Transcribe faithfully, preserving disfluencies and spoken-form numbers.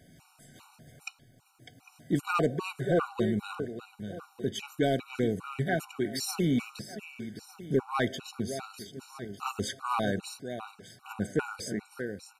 You've got a big hole in the middle that you've got to go. You have to exceed the righteousness of the scribes and the Pharisees.